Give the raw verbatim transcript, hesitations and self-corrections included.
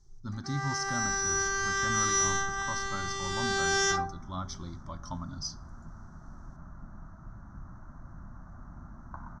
The medieval skirmishers were generally armed with crossbows or longbows wielded largely by commoners.